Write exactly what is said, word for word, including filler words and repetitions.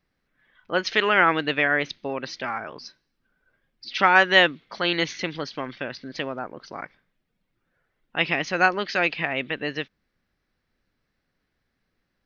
Let's fiddle around with the various border styles. Let's try the cleanest, simplest one first and see what that looks like. Okay, so that looks okay, but there's a